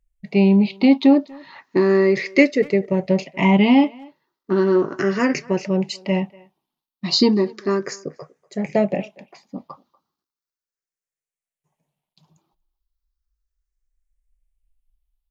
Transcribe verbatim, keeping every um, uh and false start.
Тэгээ эмэгтэйчүүд а эрэгтэйчүүдийг бодвол арай а анхаарал болгоомжтой машин барьдгаа гэсэн үг. Жолоо барьдаг гэсэн үг.